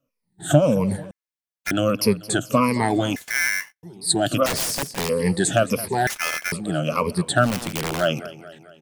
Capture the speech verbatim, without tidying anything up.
phone in order to, to find my way through, so I could just sit there and just have the flash. You know, I was determined to get it right.